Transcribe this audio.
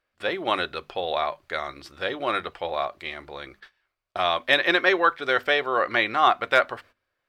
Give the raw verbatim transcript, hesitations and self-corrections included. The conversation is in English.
They wanted to pull out guns. They wanted to pull out gambling. Um, and, and it may work to their favor or it may not, but that per-